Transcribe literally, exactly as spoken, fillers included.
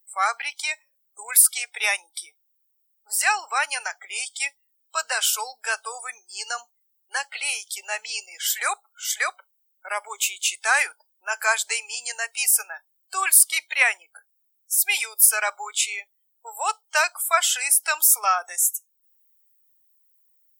фабрики «Тульские пряники». Взял Ваня наклейки, подошел к готовым минам. Наклейки на мины шлеп, шлеп. Рабочие читают, на каждой мине написано «Тульский пряник». Смеются рабочие. Вот так фашистам сладость.